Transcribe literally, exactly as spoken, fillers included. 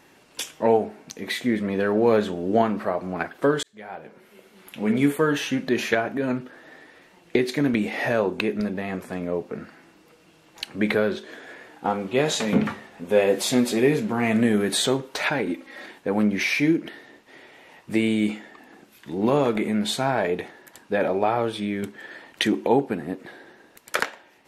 Oh, excuse me, there was one problem when I first got it. When you first shoot this shotgun, it's going to be hell getting the damn thing open. Because I'm guessing that since it is brand new, it's so tight that when you shoot, the lug inside that allows you to open it